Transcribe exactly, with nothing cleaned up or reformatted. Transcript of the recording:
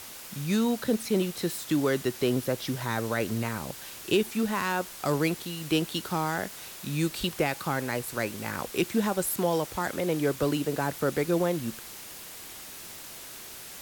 you continue to steward the things that you have right now. If you have a rinky-dinky car, you keep that car nice right now. If you have a small apartment and you're believing God for a bigger one, you